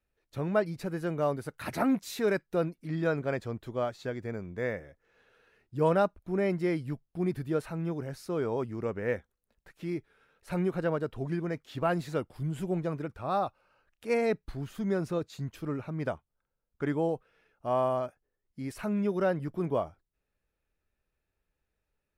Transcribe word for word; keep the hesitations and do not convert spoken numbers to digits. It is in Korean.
정말 이 차 대전 가운데서 가장 치열했던 일 년간의 전투가 시작이 되는데 연합군의 이제 육군이 드디어 상륙을 했어요. 유럽에. 특히 상륙하자마자 독일군의 기반시설, 군수공장들을 다 깨부수면서 진출을 합니다. 그리고 아, 이 상륙을 한 육군과